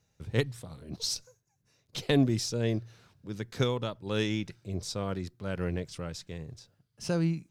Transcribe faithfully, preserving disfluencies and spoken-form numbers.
of headphones can be seen with a curled up lead inside his bladder in X-ray scans. So he